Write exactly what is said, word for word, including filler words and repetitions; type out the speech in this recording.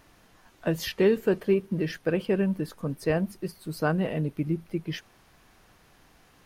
Als stellvertretende Sprecherin des Konzerns ist Susanne eine beliebte Gesprächspartnerin.